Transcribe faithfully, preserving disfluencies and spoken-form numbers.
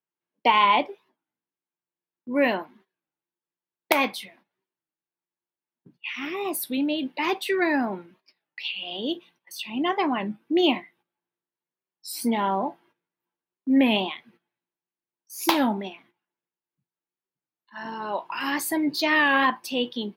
bed, room, bedroom. Yes, we made bedroom. Okay, let's try another one. Mirror, snow, man, snowman. Oh, awesome job taking